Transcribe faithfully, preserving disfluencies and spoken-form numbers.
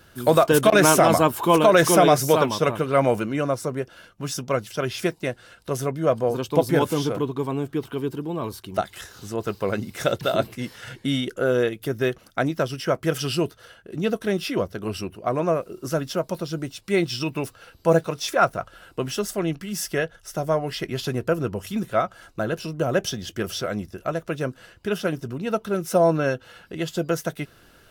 Ona w kole jest sama, w kole, w kole jest sama z młotem czterokilogramowym tak. I ona sobie musi sobie poradzić. Wczoraj świetnie to zrobiła, bo zresztą po z młotem pierwsze... wyprodukowanym w Piotrkowie Trybunalskim. Tak, złotem Polanika, tak. I, i e, kiedy Anita rzuciła pierwszy rzut, nie dokręciła tego rzutu, ale ona zaliczyła po to, żeby mieć pięć rzutów po rekord świata. Bo Mistrzostwo Olimpijskie stawało się jeszcze niepewne, bo Chinka najlepszy rzut miała lepszy niż pierwszy Anity. Ale jak powiedziałem, pierwszy Anity był niedokręcony, jeszcze bez takiej